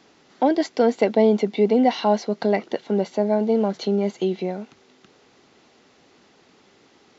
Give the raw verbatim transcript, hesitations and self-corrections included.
All the stones that went into building the house were collected from the surrounding mountainous area.